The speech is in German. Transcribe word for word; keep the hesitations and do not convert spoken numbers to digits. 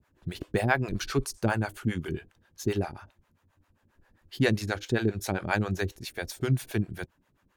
mich bergen im Schutz deiner Flügel. Selah. Hier an dieser Stelle im Psalm einundsechzig, Vers fünf finden wir